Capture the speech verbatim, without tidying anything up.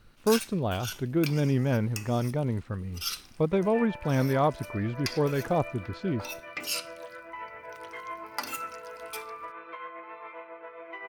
First and last, a good many men have gone gunning for me, but they've always planned the obsequies before they caught the deceased.